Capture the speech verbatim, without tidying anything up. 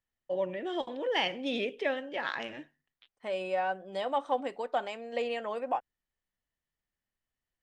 ồn nên nó không muốn làm gì hết trơn vậy. Thì ờ, nếu mà không thì cuối tuần em đi leo núi với bọn